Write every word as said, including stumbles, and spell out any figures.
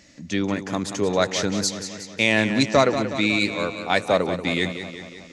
do when it comes to elections. And we thought it would be, or I thought it would be, a